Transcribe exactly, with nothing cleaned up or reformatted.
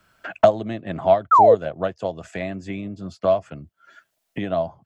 element in hardcore that writes all the fanzines and stuff, and you know,